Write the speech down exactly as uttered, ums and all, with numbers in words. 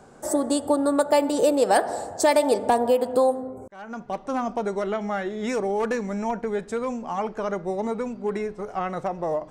സുധി കുന്നുമ്മക്കണ്ടി എന്നിവർ ചടങ്ങിൽ പങ്കെടുത്തു. കാരണം പത്ത് നാൽപ്പത് കൊല്ലമായി ഈ റോഡ് മുന്നോട്ട് വെച്ചതും ആൾക്കാർ പോകുന്നതും കൂടി ആണ് സംഭവം.